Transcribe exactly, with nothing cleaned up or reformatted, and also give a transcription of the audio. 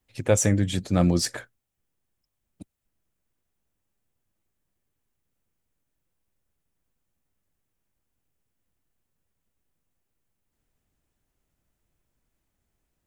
que está sendo dito na música.